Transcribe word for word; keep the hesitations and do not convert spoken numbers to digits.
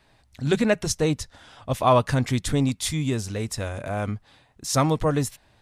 Looking at the state of our country twenty-two years later, um, some will probably